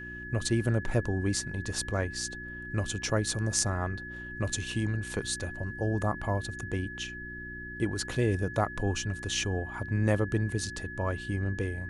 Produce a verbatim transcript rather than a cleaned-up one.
Not even a pebble recently displaced, not a trace on the sand, not a human footstep on all that part of the beach. It was clear that that portion of the shore had never been visited by a human being.